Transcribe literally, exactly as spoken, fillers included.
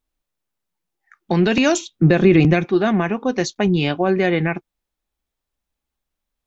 Ondorioz, berriro indartu da Maroko eta Espainia hegoaldearen arteko trafikoa.